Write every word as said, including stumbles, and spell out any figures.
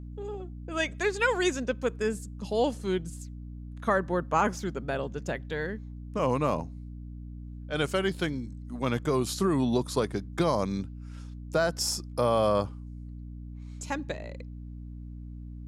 Like, there's no reason to put this Whole Foods cardboard box through the metal detector. No, no. And if anything, when it goes through, looks like a gun, that's, uh... Tempeh.